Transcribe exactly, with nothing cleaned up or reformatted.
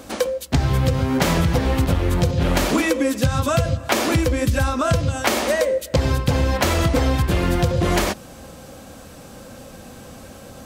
We be jamming, we be jamming, man. Hey.